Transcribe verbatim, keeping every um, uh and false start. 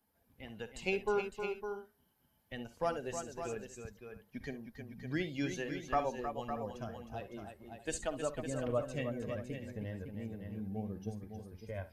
and the taper, taper in the front of this is good. You can you can reuse it probably one more time. If this comes up again in about ten years, I think it's going to end up needing a new motor just because the shaft